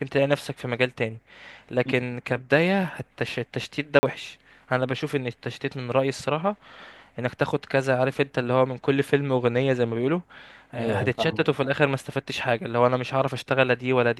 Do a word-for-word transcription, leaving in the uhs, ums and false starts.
ممكن تلاقي نفسك في مجال تاني. لكن كبداية التش... التشتيت ده وحش. انا بشوف ان التشتيت من رأيي الصراحة انك تاخد كذا، عارف انت اللي هو من كل فيلم اغنية زي ما بيقولوا. آه، ايوه فاهم. هتتشتت وفي الاخر ما استفدتش حاجة، اللي هو انا مش هعرف اشتغل لا دي ولا